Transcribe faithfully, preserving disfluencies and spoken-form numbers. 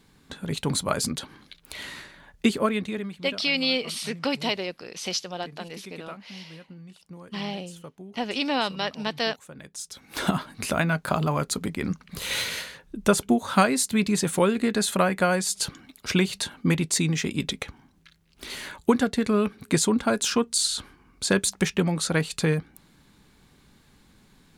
richtungsweisend. Ich orientiere mich で、wieder 急 einmal に an すっ einem ごい態度 Buch. よく接してもらっ Denn たんです wichtige けど、Gedanken werden nicht nur im は Netz い。多 verbucht, 分今はま sondern auch ま im た Buch vernetzt. Ha, ein kleiner Karlauer zu Beginn. Das Buch heißt, wie diese Folge des Freigeist, schlicht medizinische Ethik. Untertitel Gesundheitsschutz, Selbstbestimmungsrechte,